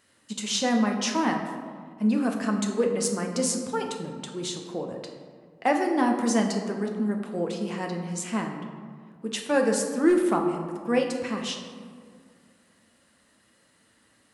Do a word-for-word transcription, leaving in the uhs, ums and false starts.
to share my triumph, and you have come to witness my disappointment, we shall call it." Evan now presented the written report he had in his hand, which Fergus threw from him with great passion.